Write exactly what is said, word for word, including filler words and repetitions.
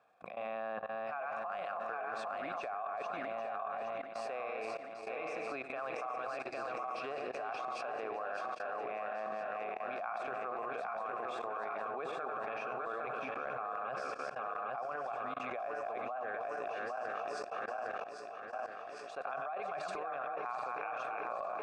and had clients reach out, actually reach out, and say, basically, Family Promise is legit, as Ashley said they were, and we asked her for a little bit of her story, and with her permission, we're going to keep her anonymous. I wanted to read you guys a letter that she said, I'm writing my story on behalf of Ashley.